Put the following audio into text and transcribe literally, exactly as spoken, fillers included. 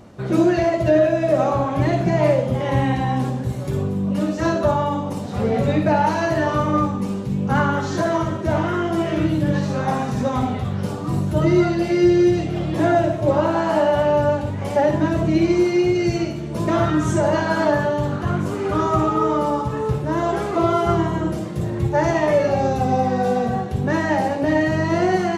Tous les deux on était bien, nous avons joué du ballon en chantant une chanson. Une fois, elle m'a dit comme ça, mon enfant, elle